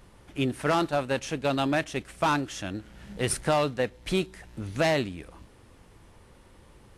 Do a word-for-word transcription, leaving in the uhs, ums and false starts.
in front of the trigonometric function is called the peak value.